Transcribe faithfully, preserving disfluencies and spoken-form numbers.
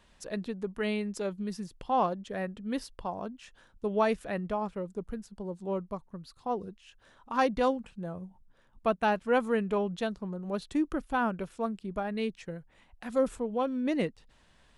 entered the brains of Missus Podge and Miss Podge, the wife and daughter of the principal of Lord Buckram's College, I don't know, but that reverend old gentleman was too profound a flunkey by nature ever for one minute